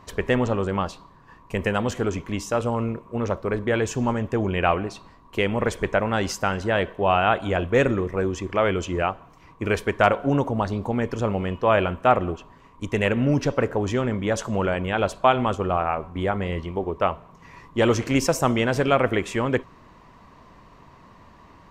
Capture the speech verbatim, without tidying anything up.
respetemos a los demás, que entendamos que los ciclistas son unos actores viales sumamente vulnerables, que debemos respetar una distancia adecuada y al verlos reducir la velocidad y respetar uno coma cinco metros al momento de adelantarlos y tener mucha precaución en vías como la avenida Las Palmas o la vía Medellín-Bogotá. Y a los ciclistas también hacer la reflexión de